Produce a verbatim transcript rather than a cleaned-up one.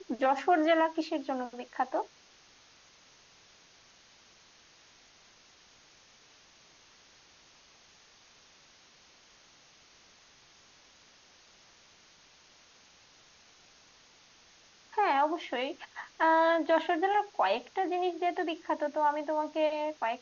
যশোর জেলা কিসের জন্য বিখ্যাত? হ্যাঁ, অবশ্যই। আহ যশোর জেলার কয়েকটা জিনিস যেহেতু বিখ্যাত, তো আমি তোমাকে কয়েক